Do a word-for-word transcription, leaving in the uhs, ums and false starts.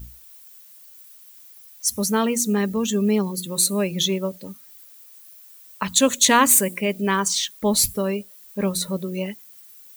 Spoznali sme Božiu milosť vo svojich životoch. A čo v čase, keď náš postoj rozhoduje?